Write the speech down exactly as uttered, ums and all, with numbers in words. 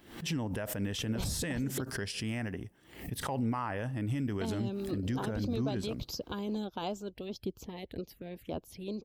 original definition of sin for Christianity. It's called Maya in Hinduism ähm, and Dukkha in Buddhism. Ich habe mir überlegt, eine Reise durch die Zeit in zwölf Jahrzehnten